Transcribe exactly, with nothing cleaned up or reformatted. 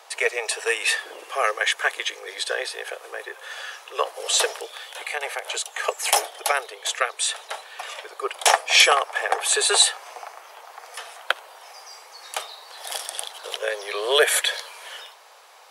To get into these Pyromesh packaging these days, in fact they made it a lot more simple. You can in fact just cut through the banding straps with a good sharp pair of scissors, and then you lift